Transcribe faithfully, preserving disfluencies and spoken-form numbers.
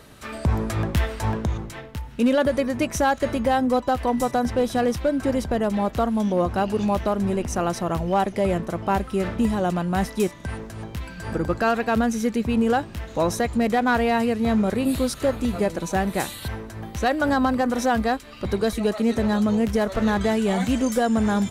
Inilah detik-detik saat ketiga anggota komplotan spesialis pencuri sepeda motor membawa kabur motor milik salah seorang warga yang terparkir di halaman masjid. Berbekal rekaman C C T V inilah, Polsek Medan Area akhirnya meringkus ketiga tersangka. Selain mengamankan tersangka, petugas juga kini tengah mengejar penadah yang diduga menampung